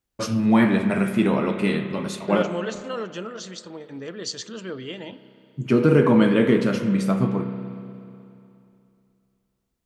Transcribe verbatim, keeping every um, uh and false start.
Los muebles, me refiero a lo que, donde se Los guarda. muebles no, los- yo no los he visto muy endebles, es que los veo bien, ¿eh? Yo te recomendaría que echas un vistazo porque